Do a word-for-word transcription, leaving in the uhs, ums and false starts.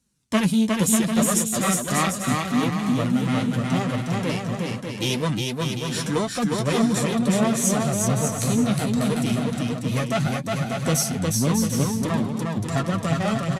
तर्हि तस्य एवं श्लोकद्वयं श्रुत्वा सः खिन्नः भवति यतः तस्य भगवतः